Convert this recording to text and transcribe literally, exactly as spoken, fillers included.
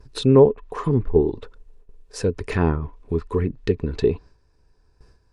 "It's not crumpled," said the cow with great dignity.